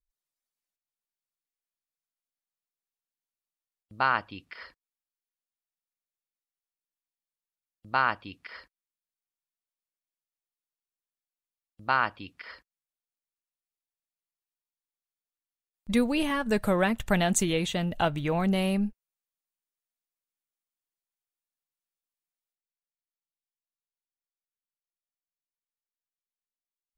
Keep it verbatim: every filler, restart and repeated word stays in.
batik, batik, batik. Do we have the correct pronunciation of your name?